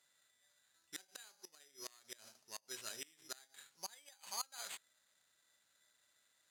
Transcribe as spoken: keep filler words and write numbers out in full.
लगता है आपको भाई आ गया वापस आ ही बैक भाई। हाँ ना